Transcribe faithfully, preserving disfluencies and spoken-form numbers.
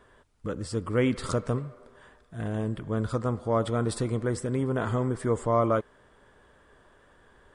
But this is a great khatam, and when Khatam Khwajagand is taking place, then even at home if you're far, like